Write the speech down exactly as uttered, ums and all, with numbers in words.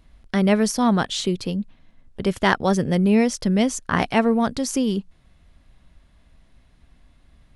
I never saw much shooting, but if that wasn't the nearest to miss I ever want to see."